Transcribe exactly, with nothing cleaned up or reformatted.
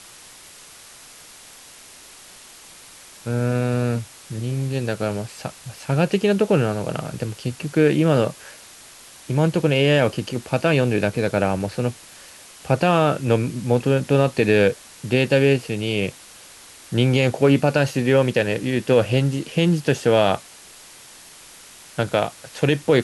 うーん。人間だからまあ、さ、差が的なところなのかな。でも結局、今の、今のところの エーアイ は結局パターン読んでるだけだから、もうそのパターンの元となってるデータベースに人間こういうパターンしてるよみたいな言うと、返事、返事としては、なんか、それっぽい